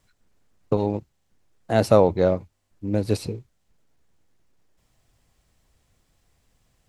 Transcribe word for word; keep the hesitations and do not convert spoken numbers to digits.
तो ऐसा हो गया। मैं जैसे